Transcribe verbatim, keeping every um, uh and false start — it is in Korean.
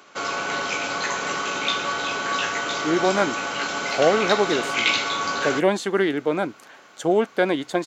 일본은 덜 회복이 됐습니다. 그러니까 이런 식으로 일본은 좋을 때는 이천십칠